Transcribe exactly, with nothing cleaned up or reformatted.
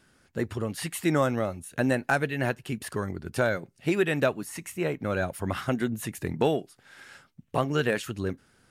They put on sixty-nine runs, and then Aberdeen had to keep scoring with the tail. He would end up with sixty-eight not out from one hundred sixteen balls. Bangladesh would limp